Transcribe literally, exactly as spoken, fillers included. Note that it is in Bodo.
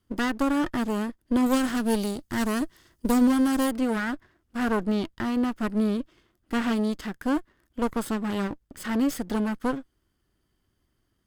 दादरा आरो नगर हावेली आरो दमन आरो दीउआ भारतनि आयेन आफादनि गाहायनि थाखो लकसभायाव सानै सोद्रोमाफोर